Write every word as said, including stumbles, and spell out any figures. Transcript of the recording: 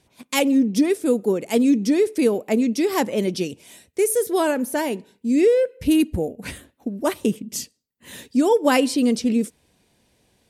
and you do feel good and you do feel and you do have energy. This is what I'm saying. You people, wait. You're waiting until you've